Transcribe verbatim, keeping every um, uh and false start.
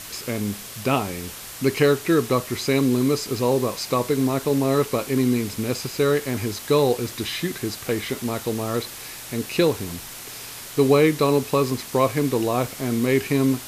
and dying. The character of Doctor Sam Loomis is all about stopping Michael Myers by any means necessary, and his goal is to shoot his patient Michael Myers and kill him. The way Donald Pleasence brought him to life and made him